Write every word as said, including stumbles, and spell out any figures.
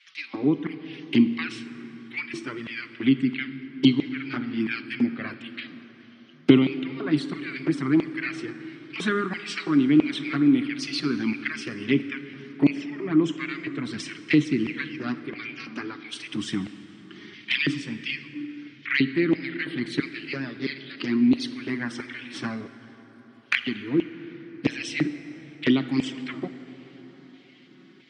a otro en paz, con estabilidad política y gobernabilidad democrática. Pero en toda la historia de nuestra democracia no se había organizado a nivel nacional un ejercicio de democracia directa conforme a los parámetros de certeza y legalidad que mandata la Constitución. En ese sentido, reitero mi reflexión del día de ayer y que mis colegas han realizado ayer y hoy, es decir, que la consulta